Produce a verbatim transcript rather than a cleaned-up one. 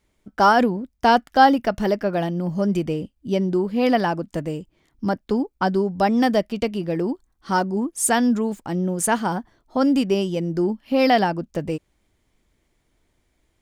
Car ತಾತ್ಕಾಲಿಕ ಫಲಕಗಳನ್ನು ಹೊಂದಿದೆ ಎಂದು ಹೇಳಲಾಗುತ್ತದೆ ಮತ್ತು ಅದು ಬಣ್ಣದ ಕಿಟಕಿಗಳು ಹಾಗೂ ಸನ್ ರೂಫ್ ಅನ್ನು ಸಹ ಹೊಂದಿದೆ ಎಂದು ಹೇಳಲಾಗುತ್ತದೆ.